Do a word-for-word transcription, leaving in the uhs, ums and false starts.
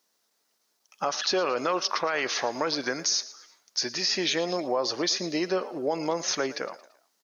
After an outcry from residents, the decision was rescinded one month later.